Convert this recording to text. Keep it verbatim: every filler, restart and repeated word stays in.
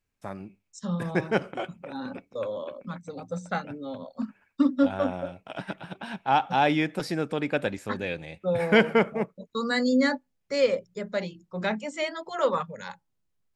さん。そう、あと松本さんのああ、あ、ああいう年の取り方理想だよね。そう大人になって、やっぱりこう学生の頃はほら、